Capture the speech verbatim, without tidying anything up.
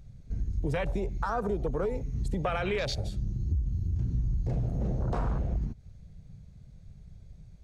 που θα έρθει αύριο το πρωί στην παραλία σας.